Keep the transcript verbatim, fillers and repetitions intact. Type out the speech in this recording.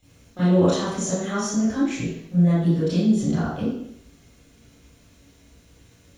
My lord hath his own house in the country, and there be good inns in Derby.